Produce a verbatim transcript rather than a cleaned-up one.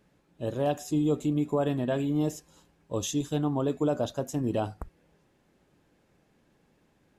Erreakzio kimikoaren eraginez, oxigeno molekulak askatzen dira.